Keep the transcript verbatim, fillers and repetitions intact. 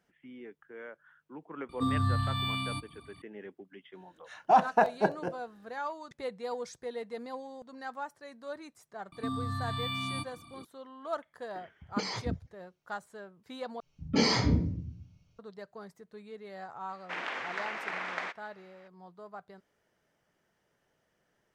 că lucrurile vor merge așa cum așteaptă cetățenii Republicii Moldova. Dacă ei nu vă vreau P D-ul și P L D M-ul, dumneavoastră îi doriți, dar trebuie să aveți și răspunsul lor că acceptă ca să fie modul de constituire a Alianței Minoritare Moldova pentru